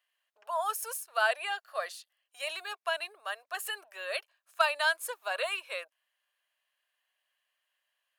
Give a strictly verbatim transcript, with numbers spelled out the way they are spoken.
بہٕ اوسُس واریاہ خوش ییٚلہ مےٚ پنٕنۍ من پسند گٲڑۍ فاینانسہٕ ورٲے ہیٔژ۔